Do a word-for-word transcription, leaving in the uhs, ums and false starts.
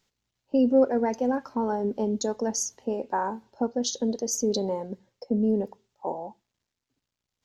He wrote a regular column in Douglas paper, published under the pseudonym "Communipaw".